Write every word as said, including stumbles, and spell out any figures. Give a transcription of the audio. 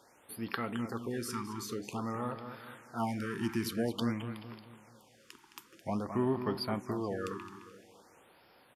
the card interface and also camera, and uh, it is working wonderful, for example, or